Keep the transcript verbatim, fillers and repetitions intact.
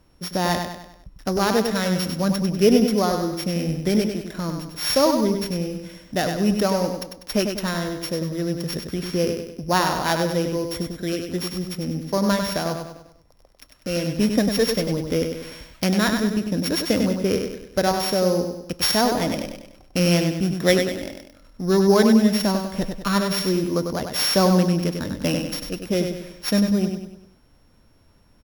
is that a lot of times once we get into our routine, then it becomes so routine that we don't take time to really just appreciate, wow, I was able to create this routine for myself and be consistent with it, and not just be consistent with it, but also excel in it and be great in it. Rewarding yourself could honestly look like so many different things. It could simply